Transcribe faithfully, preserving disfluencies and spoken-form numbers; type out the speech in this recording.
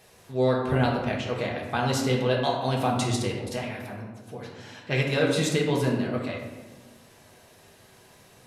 Work, print out the picture. Okay, I finally stapled it. Oh, only found two staples. Dang, I found the fourth. I get the other two staples in there. Okay.